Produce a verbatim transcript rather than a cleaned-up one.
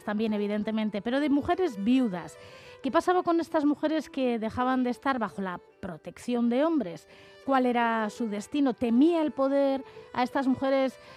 también, evidentemente, pero de mujeres viudas. ¿Qué pasaba con estas mujeres que dejaban de estar bajo la protección de hombres? ¿Cuál era su destino? ¿Temía el poder a estas mujeres